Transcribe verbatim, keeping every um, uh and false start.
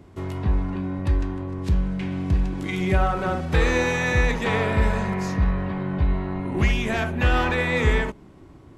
We are not there yet. We have not